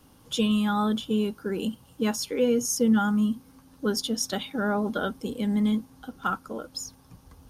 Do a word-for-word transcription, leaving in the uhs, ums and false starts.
Genealogy agree: yesterday's tsunami was just a herald of the imminent apocalypse.